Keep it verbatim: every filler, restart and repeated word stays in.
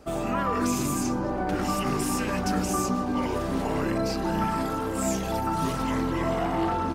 This is the fetus of my dreams.